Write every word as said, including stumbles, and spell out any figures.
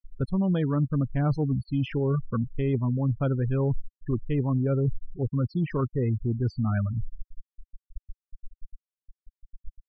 The tunnel may run from a castle to the seashore, from a cave on one side of a hill to a cave on the other, or from a seashore cave to a distant island.